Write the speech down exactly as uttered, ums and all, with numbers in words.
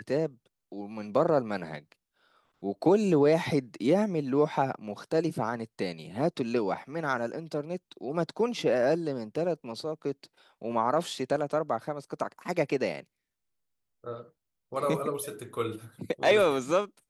كتاب ومن بره المنهج، وكل واحد يعمل لوحة مختلفة عن التاني. هاتوا اللوح من على الانترنت وما تكونش اقل من ثلاث مساقط ومعرفش ثلاث اربع خمس قطع حاجة كده يعني. آه. وانا وانا وست الكل. ايوه بالظبط.